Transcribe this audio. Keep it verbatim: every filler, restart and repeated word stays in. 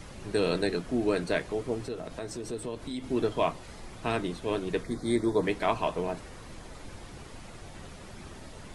的那个顾问在沟通这了。但是是说第一步的话，他你说你的 P T 如果没搞好的话，